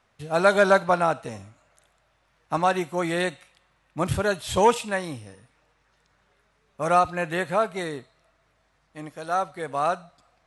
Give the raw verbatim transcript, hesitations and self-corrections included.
अलग अलग बनाते हैं। हमारी कोई एक मुनफरद सोच नहीं है। और आपने देखा कि इनकलाब के बाद